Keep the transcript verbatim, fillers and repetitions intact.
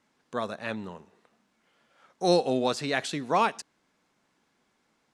brother Amnon? Or, or was he actually right